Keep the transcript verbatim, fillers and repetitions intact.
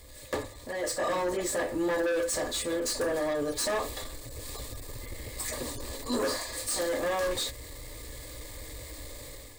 And then it's got all these like molly attachments going along the top. Ooh, turn it around.